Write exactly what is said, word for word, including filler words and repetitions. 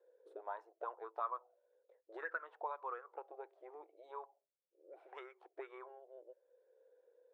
tudo mais. Então eu estava diretamente colaborando para tudo aquilo e eu meio que peguei um, um